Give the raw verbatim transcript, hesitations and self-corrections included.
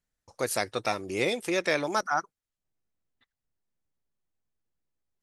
Exacto, también, fíjate, lo mataron.